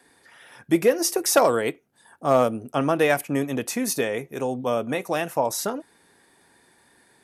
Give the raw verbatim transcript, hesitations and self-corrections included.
begins to accelerate um, on Monday afternoon into Tuesday. It'll uh, make landfall some